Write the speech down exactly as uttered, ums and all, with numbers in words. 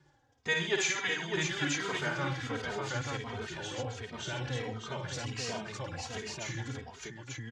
Den niogtyvende juli niogtyve forfatteren for forfatteren fem og halvfjerds år, og søndag udkommer samtalen femogtyve.